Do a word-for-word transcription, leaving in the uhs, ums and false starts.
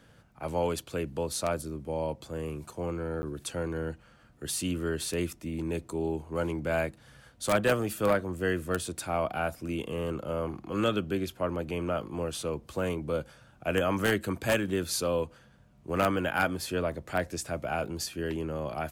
I've always played both sides of the ball, playing corner, returner, receiver, safety, nickel, running back. So I definitely feel like I'm a very versatile athlete. And um, another biggest part of my game, not more so playing, but I, I'm very competitive. So when I'm in an atmosphere, like a practice type of atmosphere, you know, I